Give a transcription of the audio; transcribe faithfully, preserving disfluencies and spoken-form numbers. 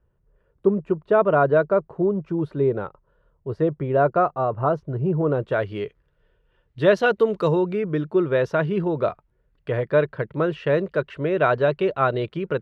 तुम चुपचाप राजा का खून चूस लेना, उसे पीड़ा का आभास नहीं होना चाहिए। जैसा तुम कहोगी बिल्कुल वैसा ही होगा, कहकर खटमल शयन कक्ष में राजा के आने की